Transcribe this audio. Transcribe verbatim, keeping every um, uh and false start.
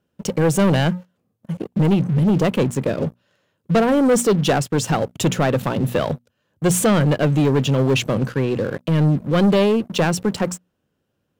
to Arizona, I think many, many decades ago. But I enlisted Jasper's help to try to find Phil, the son of the original Wishbone creator. And one day, Jasper texted